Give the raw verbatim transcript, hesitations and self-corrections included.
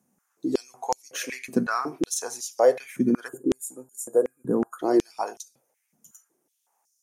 Janukowitsch legte dar, dass er sich weiter für den rechtmäßigen Präsidenten der Ukraine halte.